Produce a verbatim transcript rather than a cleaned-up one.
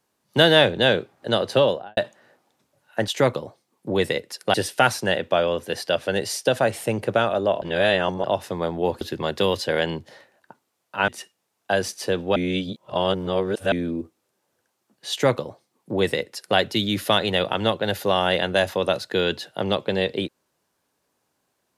No, no, no, not at all. I, I struggle with it. Like, just fascinated by all of this stuff. And it's stuff I think about a lot. You know, I'm often when walking with my daughter and I, as to what you on or you struggle with it. Like, do you find, you know, I'm not going to fly and therefore that's good. I'm not going to eat